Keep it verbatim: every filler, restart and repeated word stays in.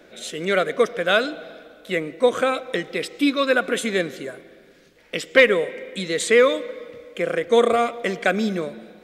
Señora de Cospedal, quien coja el testigo de la presidencia. Espero y deseo que recorra el camino